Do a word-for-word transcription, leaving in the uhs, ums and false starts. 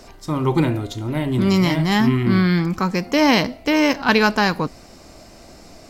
そのろくねんのうちのねにねんね、にねんね、うんうん、かけてでありがたいこと